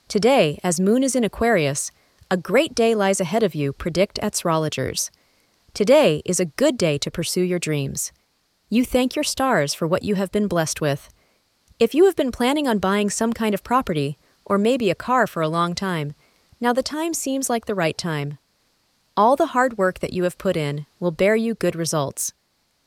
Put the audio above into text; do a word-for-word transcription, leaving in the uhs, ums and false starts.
Today, as Moon is in Aquarius, a great day lies ahead of you, predict astrologers. Today is a good day to pursue your dreams. You thank your stars for what you have been blessed with. If you have been planning on buying some kind of property, or maybe a car for a long time, now the time seems like the right time. All the hard work that you have put in will bear you good results.